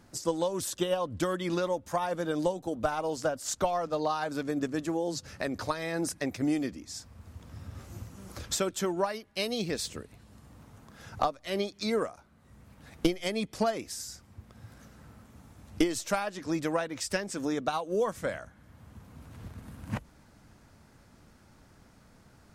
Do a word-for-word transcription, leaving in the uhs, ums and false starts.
It's the low-scale, dirty little private and local battles that scar the lives of individuals and clans and communities. So to write any history of any era, in any place, is tragically to write extensively about warfare.